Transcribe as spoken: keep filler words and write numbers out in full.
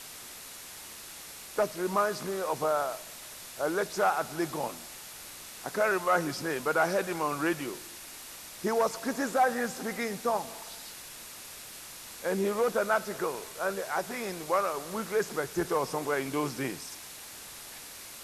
That reminds me of a, a lecturer at Legon. I can't remember his name, but I heard him on radio. He was criticizing speaking in tongues. And he wrote an article, and I think in one of Weekly Spectator or somewhere in those days.